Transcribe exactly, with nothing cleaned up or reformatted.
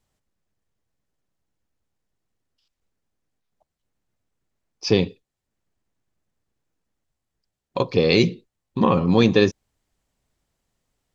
Sí, ok. Bueno, muy interesante.